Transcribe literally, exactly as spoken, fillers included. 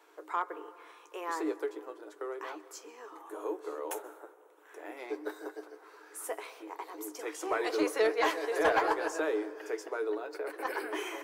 their property. And you say you have thirteen homes in escrow right now? I do. Go, girl. Dang. So, yeah, and I'm still take here. Somebody to, yeah, yeah, I was going to say, take somebody to lunch after.